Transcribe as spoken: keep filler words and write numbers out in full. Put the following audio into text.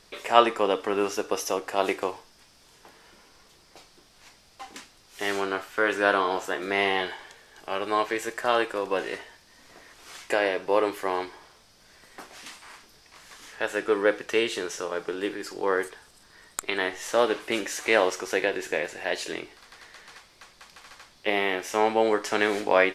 calico that produced the pastel calico. And when I first got them, I was like, man, I don't know if it's a calico, but the guy I bought them from has a good reputation, so I believe his word. And I saw the pink scales because I got this guy as a hatchling. And some of them were turning white.